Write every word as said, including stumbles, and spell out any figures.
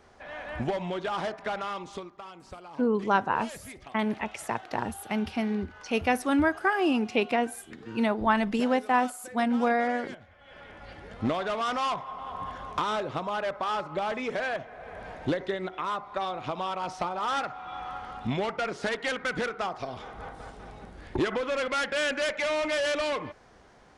who love us and accept us and can take us when we're crying, take us, you know, want to be with us when we're. नौजवानों, आज हमारे पास गाड़ी है, लेकिन आपका और हमारा सालार मोटरसाइकिल पे फिरता था। ये बुजुर्ग बैठे हैं, देखे होंगे ये लोग।